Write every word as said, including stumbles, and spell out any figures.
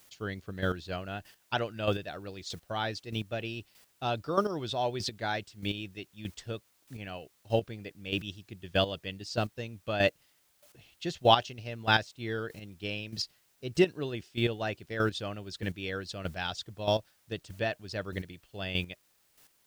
transferring from Arizona. I don't know that that really surprised anybody. Uh, Gerner was always a guy to me that you took, you know, hoping that maybe he could develop into something. But just watching him last year in games, it didn't really feel like if Arizona was going to be Arizona basketball, that Tibet was ever going to be playing